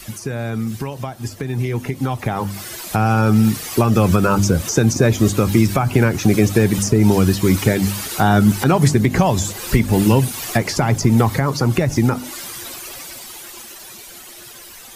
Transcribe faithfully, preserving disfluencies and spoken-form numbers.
Um, brought back the spinning heel kick knockout. Um, Lando Vannata, sensational stuff. He's back in action against David Seymour this weekend. Um, and obviously because people love exciting knockouts, I'm guessing that